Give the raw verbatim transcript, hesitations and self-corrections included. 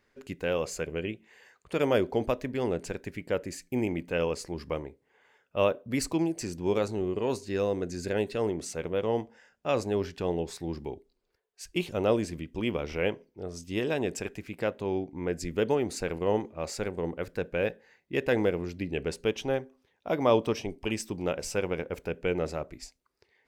všetky té el es servery, ktoré majú kompatibilné certifikáty s inými té el es službami. Ale výskumníci zdôrazňujú rozdiel medzi zraniteľným serverom a zneužiteľnou službou. Z ich analýzy vyplýva, že zdieľanie certifikátov medzi webovým serverom a serverom ef té pé je takmer vždy nebezpečné, ak má útočník prístup na server ef té pé na zápis.